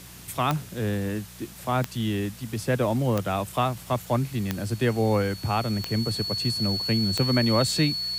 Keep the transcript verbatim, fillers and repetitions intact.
fra, øh, fra de, de besatte områder, der er fra, fra frontlinjen, altså der, hvor øh, parterne kæmper, separatisterne og ukrainerne, så vil man jo også se